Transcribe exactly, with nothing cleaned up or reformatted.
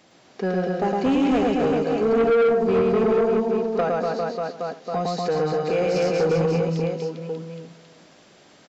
The party had a good view, but was the guest